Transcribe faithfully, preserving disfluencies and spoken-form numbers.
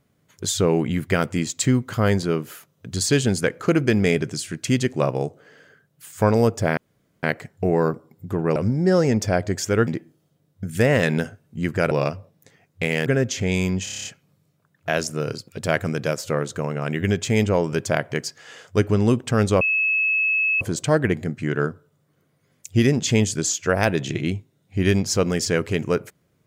So you've got these two kinds of decisions that could have been made at the strategic level, frontal attack or guerrilla, a million tactics that are, then you've got a, and you're going to change as the attack on the Death Star is going on. You're going to change all of the tactics. Like when Luke turns off his targeting computer, he didn't change the strategy. He didn't suddenly say, okay, let